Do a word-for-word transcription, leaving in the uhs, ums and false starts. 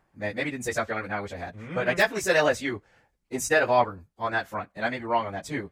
Maybe didn't say South Carolina, but now I wish I had. Mm. But I definitely said L S U instead of Auburn on that front, and I may be wrong on that too.